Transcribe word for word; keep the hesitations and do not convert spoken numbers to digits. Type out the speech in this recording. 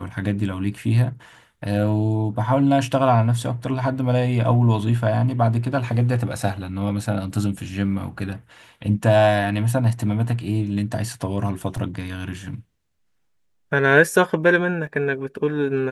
والحاجات دي لو ليك فيها. آه، وبحاول ان انا اشتغل على نفسي اكتر لحد ما الاقي اول وظيفة. يعني بعد كده الحاجات دي هتبقى سهلة، ان هو مثلا انتظم في الجيم او كده. انت يعني مثلا اهتماماتك ايه اللي انت عايز تطورها الفترة الجاية غير الجيم؟ انا لسه واخد بالي منك انك بتقول